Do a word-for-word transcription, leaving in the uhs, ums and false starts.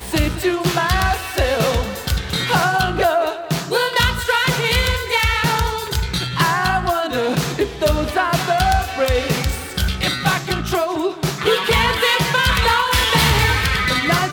Say to myself, hunger will not strike him down. I wonder if those are the breaks, if I control.